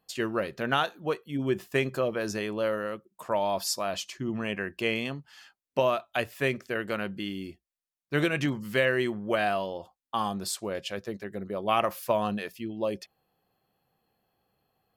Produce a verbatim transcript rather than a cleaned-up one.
you're right. They're not what you would think of as a Lara Croft slash Tomb Raider game, but I think they're going to be, they're going to do very well on the Switch. I think they're going to be a lot of fun if you liked